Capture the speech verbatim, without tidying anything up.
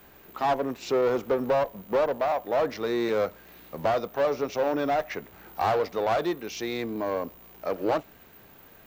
confidence uh, has been brought, brought about largely uh, by the President's own inaction. I was delighted to see him uh, at once